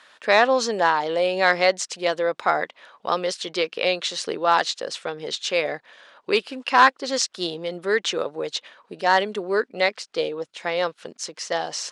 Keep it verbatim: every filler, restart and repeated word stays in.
Traddles and I, laying our heads together apart, while Mister Dick anxiously watched us from his chair, we concocted a scheme in virtue of which we got him to work next day with triumphant success.